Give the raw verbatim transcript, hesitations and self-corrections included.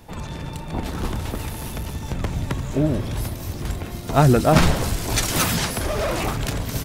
اوه اهلا اهلا.